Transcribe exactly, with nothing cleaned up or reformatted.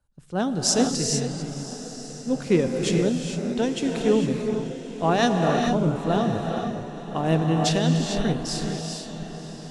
The flounder said to him, "Look here, fisherman, don't you kill me. I am no common flounder. I am an enchanted prince."